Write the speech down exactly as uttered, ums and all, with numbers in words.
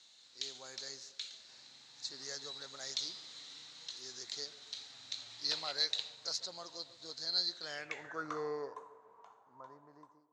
ये white eyes चिड़िया जो हमने बनाई थी, ये देखिए, ये हमारे कस्टमर को जो थे ना जी, क्लाइंट, उनको ये मरी मिली थी।